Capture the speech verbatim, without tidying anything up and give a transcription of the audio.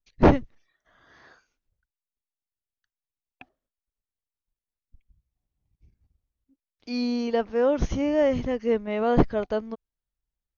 Y la peor ciega es la que me va descartando